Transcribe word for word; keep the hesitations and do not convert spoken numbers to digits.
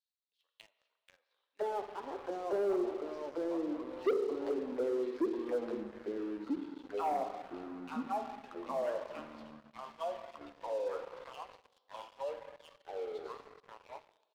Now, I have to say, uh, I like to call it, I like to call it, I like to call it,